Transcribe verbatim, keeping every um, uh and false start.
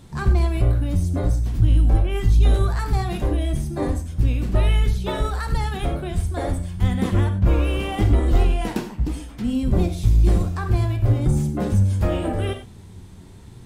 A Merry Christmas, we wish you a Merry Christmas. We wish you a Merry Christmas and a Happy New Year. We wish you a Merry Christmas.